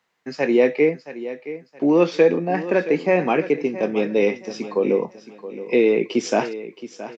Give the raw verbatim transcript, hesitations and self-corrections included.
pensaría que pudo ser una estrategia de marketing también de este psicólogo. Eh, quizás